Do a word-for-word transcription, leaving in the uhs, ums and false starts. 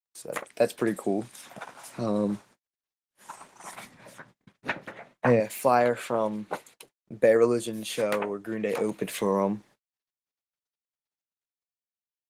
So that, that's pretty cool. Um, yeah, flyer from Bad Religion show where Green Day opened for them.